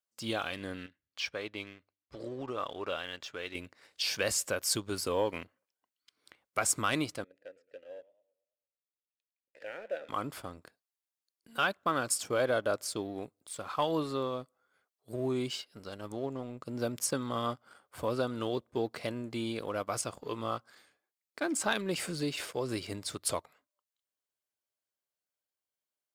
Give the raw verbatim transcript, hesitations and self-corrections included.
dir einen Trading-Bruder oder eine Trading-Schwester zu besorgen. Was meine ich damit ganz genau? Gerade am Anfang neigt man als Trader dazu, zu Hause ruhig in seiner Wohnung, in seinem Zimmer, vor seinem Notebook, Handy oder was auch immer, ganz heimlich für sich vor sich hin zu zocken.